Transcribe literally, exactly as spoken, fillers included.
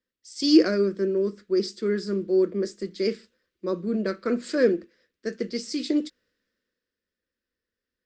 C E O of the Northwest Tourism Board, Mister Jeff Mabunda, confirmed that the decision to